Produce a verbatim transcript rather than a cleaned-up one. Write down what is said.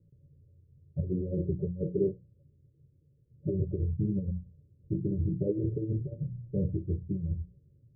ayudarse con otros que autoestiman. Su principal defensa son sus estimas.